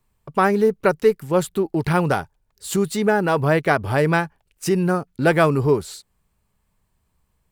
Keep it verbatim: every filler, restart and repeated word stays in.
तपाईँले प्रत्येक वस्तु उठाउँदा सूचीमा नभएका भएमा चिह्न लगाउनुहोस्।